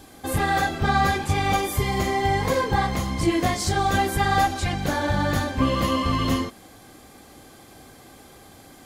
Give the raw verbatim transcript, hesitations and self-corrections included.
To the shores of Tripoli.